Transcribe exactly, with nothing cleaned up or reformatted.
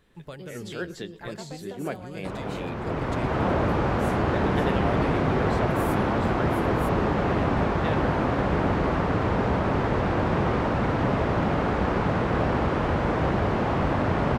In certain instances, you might be paying too much. And then argue with someone else right